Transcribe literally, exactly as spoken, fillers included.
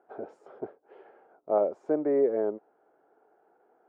uh, Cindy and